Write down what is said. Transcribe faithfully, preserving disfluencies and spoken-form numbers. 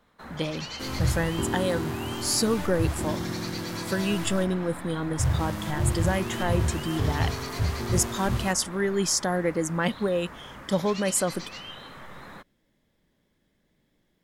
day. My friends, I am so grateful for you joining with me on this podcast as I tried to do that. This podcast really started as my way to hold myself accountable